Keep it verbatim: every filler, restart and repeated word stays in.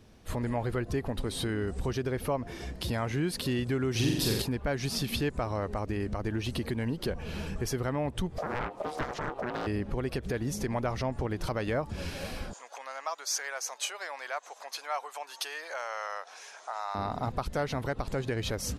Profondément révolté contre ce projet de réforme qui est injuste, qui est idéologique, qui n'est pas justifié par, par, des, par des logiques économiques. Et c'est vraiment tout et pour les capitalistes et moins d'argent pour les travailleurs. Donc on en a marre de serrer la ceinture et on est là pour continuer à revendiquer euh, un, un partage, un vrai partage des richesses.